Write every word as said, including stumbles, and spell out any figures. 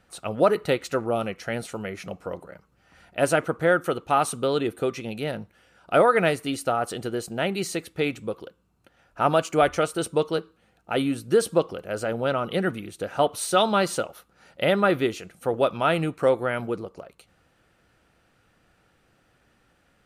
on what it takes to run a transformational program. As I prepared for the possibility of coaching again, I organized these thoughts into this ninety-six page booklet. How much do I trust this booklet? I used this booklet as I went on interviews to help sell myself and my vision for what my new program would look like.